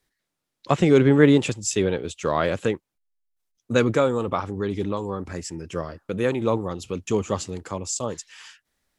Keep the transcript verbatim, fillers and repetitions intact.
I think it would have been really interesting to see when it was dry. I think they were going on about having really good long run pace in the dry, but the only long runs were George Russell and Carlos Sainz.